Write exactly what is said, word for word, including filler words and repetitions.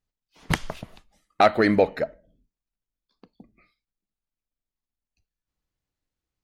Acqua in bocca.